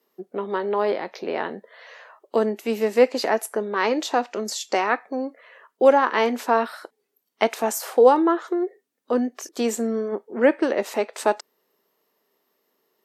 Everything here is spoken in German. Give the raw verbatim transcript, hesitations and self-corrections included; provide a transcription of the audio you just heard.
und nochmal neu erklären. Und wie wir wirklich als Gemeinschaft uns stärken oder einfach etwas vormachen und diesen Ripple-Effekt vertrauen.